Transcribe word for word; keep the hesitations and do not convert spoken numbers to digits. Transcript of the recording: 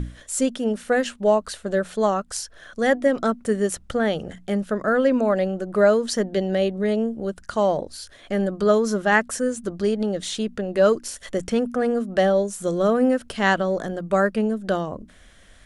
seeking fresh walks for their flocks, led them up to this plain, and from early morning the groves had been made ring with calls, and the blows of axes, the bleating of sheep and goats, the tinkling of bells, the lowing of cattle, and the barking of dogs.